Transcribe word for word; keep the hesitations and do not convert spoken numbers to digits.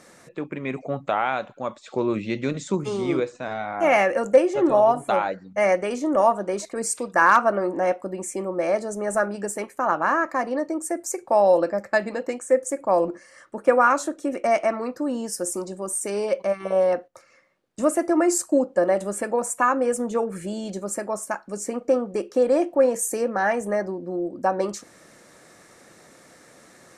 Teu primeiro contato com a psicologia? De onde surgiu Sim. essa, É, eu desde essa tua nova, vontade? é, desde nova, desde que eu estudava no- na época do ensino médio, as minhas amigas sempre falavam, ah, a Karina tem que ser psicóloga, a Karina tem que ser psicóloga. Porque eu acho que é, é muito isso, assim, de você é, de você ter uma escuta, né? De você gostar mesmo de ouvir, de você gostar, você entender, querer conhecer mais, né, do, do- da mente